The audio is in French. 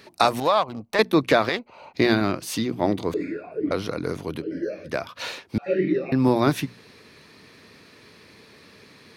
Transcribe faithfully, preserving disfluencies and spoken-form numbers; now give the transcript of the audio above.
avoir une tête au carré et ainsi rendre hommage à l'œuvre de d'art. Morin fit